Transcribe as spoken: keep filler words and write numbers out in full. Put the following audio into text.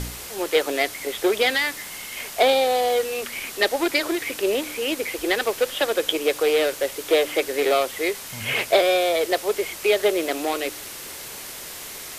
Ότι έχουν έρθει Χριστούγεννα. Ε, να πούμε ότι έχουν ξεκινήσει ήδη, ξεκινάνε από αυτό το Σαββατοκύριακο οι εορταστικές εκδηλώσεις. Mm-hmm. ε, να πούμε ότι η εισιτήρια δεν είναι μόνο